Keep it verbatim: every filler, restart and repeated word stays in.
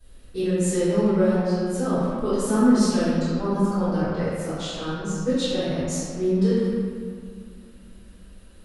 Even Sir Hildebrand himself put some restraint upon his conduct at such times, which perhaps mended